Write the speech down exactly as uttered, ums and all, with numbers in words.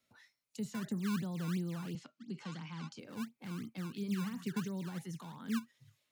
to start to rebuild a new life because I had to. And, and, and you have to because your old life is gone.